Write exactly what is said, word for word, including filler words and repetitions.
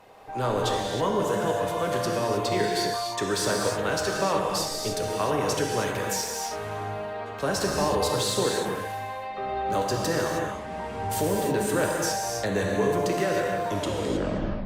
Technology, along with the help of hundreds of volunteers, to recycle plastic bottles into polyester blankets. Plastic bottles are sorted, melted down, formed into threads, and then woven together into